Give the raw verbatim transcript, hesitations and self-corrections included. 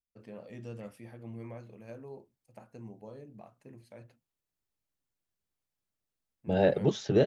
قلت له ايه ده ده في حاجة مهمة عايز اقولها له، فتحت الموبايل بعت له في ساعتها. انت ما فاهم؟ بص بقى،